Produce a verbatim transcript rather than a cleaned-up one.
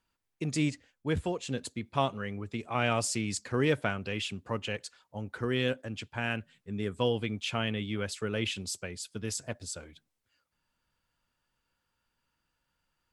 Indeed, we're fortunate to be partnering with the I R C's Korea Foundation project on Korea and Japan in the evolving China U S relations space for this episode.